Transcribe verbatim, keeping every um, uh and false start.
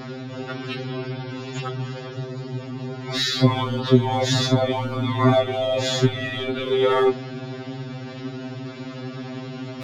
والسلام على سيدنا